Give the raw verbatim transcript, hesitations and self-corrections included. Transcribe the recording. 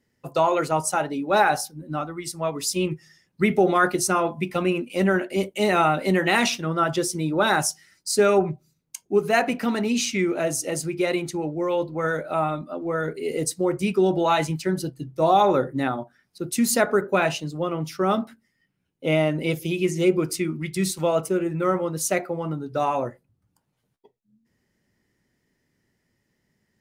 of dollars outside of the U S. Another reason why we're seeing repo markets now becoming inter, uh, international, not just in the U S. So will that become an issue as, as we get into a world where, um, where it's more deglobalized in terms of the dollar now? So two separate questions, one on Trump and if he is able to reduce the volatility to normal, and the second one on the dollar.